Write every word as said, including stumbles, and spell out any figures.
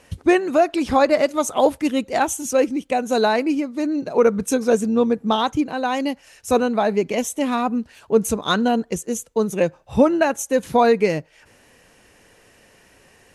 Ich bin wirklich heute etwas aufgeregt. Erstens, weil ich nicht ganz alleine hier bin oder beziehungsweise nur mit Martin alleine, sondern weil wir Gäste haben. Und zum anderen, es ist unsere hundertste Folge.